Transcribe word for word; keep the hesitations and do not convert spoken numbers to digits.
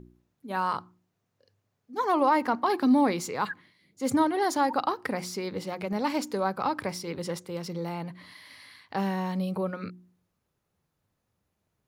Ja ne on ollut aika, aikamoisia. Siis ne on yleensä aika aggressiivisia, että ne lähestyy aika aggressiivisesti ja silleen ää, niin kuin,